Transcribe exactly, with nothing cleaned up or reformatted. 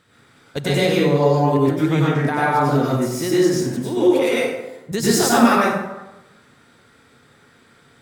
A decade along with three hundred thousand of its citizens. Okay, this is something like